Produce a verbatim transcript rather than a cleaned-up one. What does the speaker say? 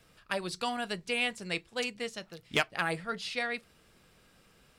I was going to the dance and they played this at the... Yep. And I heard Sherry